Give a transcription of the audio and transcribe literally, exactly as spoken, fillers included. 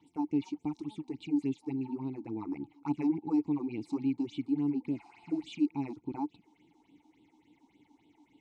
state și patru sute cincizeci de milioane de oameni. Avem o economie solidă și dinamică, dar și aer curat,